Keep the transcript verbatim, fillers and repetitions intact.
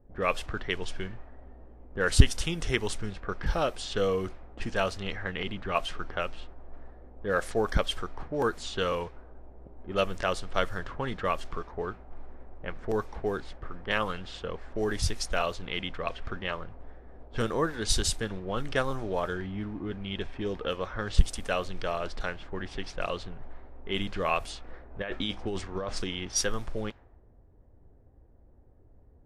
drops per tablespoon. There are sixteen tablespoons per cup, so two thousand eight hundred eighty drops per cups. There are four cups per quart, so eleven thousand five hundred twenty drops per quart. And four quarts per gallon, so forty-six thousand eighty drops per gallon. So in order to suspend one gallon of water, you would need a field of one hundred sixty thousand gauze times forty-six thousand eighty drops. That equals roughly seven point